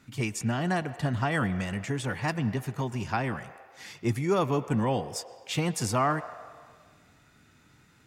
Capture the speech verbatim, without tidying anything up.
indicates nine out of ten hiring managers are having difficulty hiring. If you have open roles, chances are